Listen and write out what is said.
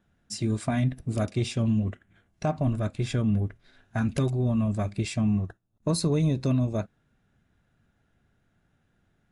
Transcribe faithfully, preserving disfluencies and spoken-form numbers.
So you'll find vacation mode. Tap on vacation mode and toggle on on vacation mode. Also, when you turn on vacation